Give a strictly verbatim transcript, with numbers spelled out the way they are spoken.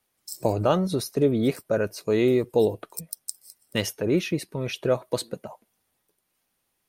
Богдан зустрів їх перед своєю полоткою. Найстаріший з-поміж трьох поспитав: